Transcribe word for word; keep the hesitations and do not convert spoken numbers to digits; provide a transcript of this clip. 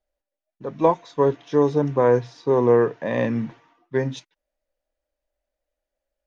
The blocks were chosen by Soler and Winch.